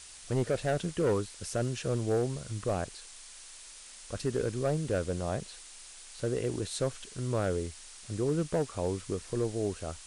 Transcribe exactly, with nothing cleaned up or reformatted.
When he got out of doors, the sun shone warm and bright, but it had rained overnight, so that it was soft and miry, and all the bog holes were full of water.